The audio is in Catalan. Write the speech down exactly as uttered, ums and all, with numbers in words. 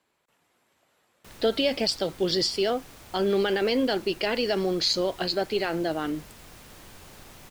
Tot i aquesta oposició, el nomenament del vicari de Montsó es va tirar endavant.